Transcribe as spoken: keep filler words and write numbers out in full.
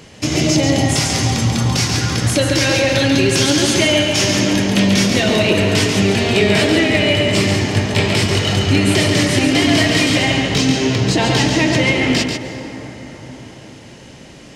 So throw your undies on the stage. No wait, you're underage. You said that you met every day. Shot that cartoon.